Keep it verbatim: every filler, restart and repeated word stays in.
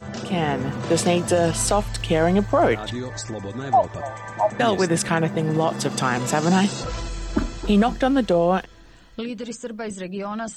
Ken just needs a soft, caring approach. Dealt with this kind of thing lots of times, haven't I? He knocked on the door